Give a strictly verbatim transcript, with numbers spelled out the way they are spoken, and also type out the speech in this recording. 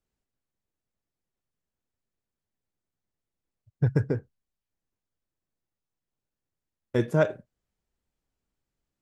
哎，他